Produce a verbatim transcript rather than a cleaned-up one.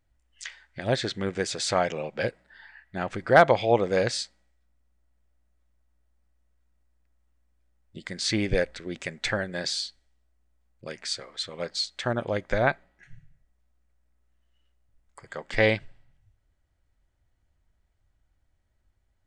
Okay, let's just move this aside a little bit. Now if we grab a hold of this, you can see that we can turn this like so. So let's turn it like that. Click OK.